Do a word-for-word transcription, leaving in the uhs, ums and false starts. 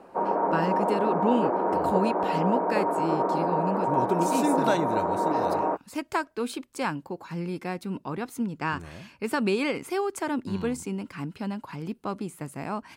말 그대로 롱, 거의 발목까지 길이가 오는 것도 어떤 분 쓸고 다니더라고요. 쓸고. 세탁도 쉽지 않고 관리가 좀 어렵습니다. 네. 그래서 매일 새 옷처럼 입을 음. 수 있는 간편한 관리법이 있어서요.